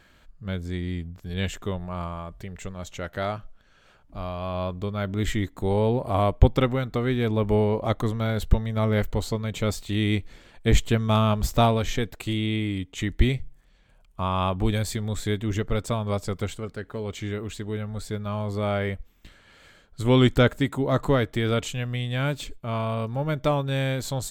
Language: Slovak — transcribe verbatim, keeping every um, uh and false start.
medzi dneškom a tým, čo nás čaká a do najbližších kôl a potrebujem to vidieť, lebo ako sme spomínali aj v poslednej časti, ešte mám stále všetky čipy a budem si musieť, už je predsa len dvadsiate štvrté kolo, čiže už si budem musieť naozaj zvoliť taktiku, ako aj tie začne míňať. A momentálne som